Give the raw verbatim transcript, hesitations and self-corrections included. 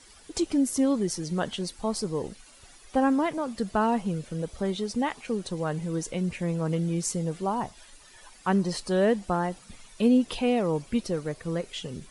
to conceal this as much as possible, that I might not debar him from the pleasures natural to one who is entering on a new scene of life, undisturbed by any care or bitter recollection.